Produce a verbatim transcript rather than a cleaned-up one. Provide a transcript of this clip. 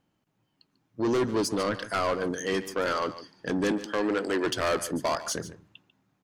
Willard was knocked out in the eighth round and then permanently retired from boxing.